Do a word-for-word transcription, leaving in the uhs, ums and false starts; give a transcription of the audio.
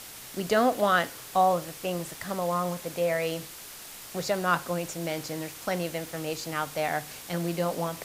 We don't want all of the things that come along with the dairy, which I'm not going to mention. There's plenty of information out there, and we don't want